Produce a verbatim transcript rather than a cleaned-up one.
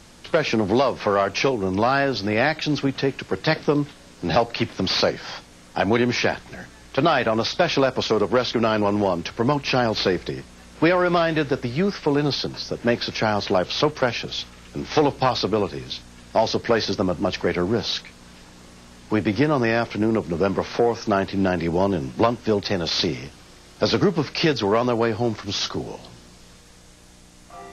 expression of love for our children lies in the actions we take to protect them and help keep them safe. I'm William Shatner. Tonight, on a special episode of Rescue nine one one to promote child safety, we are reminded that the youthful innocence that makes a child's life so precious and full of possibilities also places them at much greater risk. We begin on the afternoon of November fourth, nineteen ninety-one in Bluntville, Tennessee, as a group of kids were on their way home from school.